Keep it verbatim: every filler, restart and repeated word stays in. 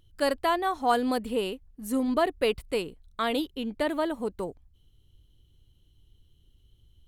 करताना हॉलमध्ये झुंबर पेटते आणि इंटरवल होतो.